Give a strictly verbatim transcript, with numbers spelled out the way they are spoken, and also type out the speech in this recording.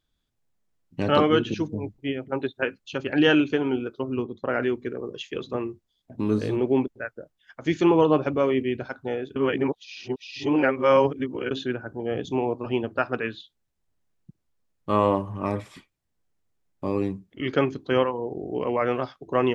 يعني انا ما بقتش اشوف تقييمك؟ ان في افلام تستحق تتشاف، يعني ليها الفيلم اللي تروح له وتتفرج عليه وكده، ما بقاش فيه اصلا بالظبط. النجوم بتاعتها. في فيلم برضه أنا بحبه قوي بيضحكني، مش مش نعم بقى هو اللي بس بيضحكني، اسمه الرهينه بتاع احمد عز، اه عارف. أوي. اللي كان في الطياره و- وبعدين راح اوكرانيا